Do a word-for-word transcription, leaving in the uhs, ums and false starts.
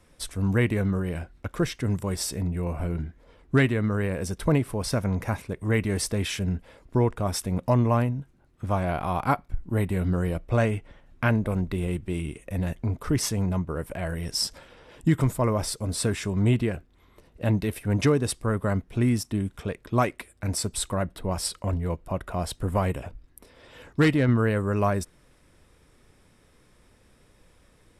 From Radio Maria, a Christian voice in your home. Radio Maria is a twenty-four seven Catholic radio station broadcasting online via our app, Radio Maria Play, and on D A B in an increasing number of areas. You can follow us on social media. And if you enjoy this program, please do click like and subscribe to us on your podcast provider. Radio Maria relies